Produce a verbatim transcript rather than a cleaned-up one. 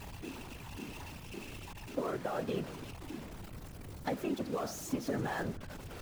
Poor doggy. I think it was Scissorman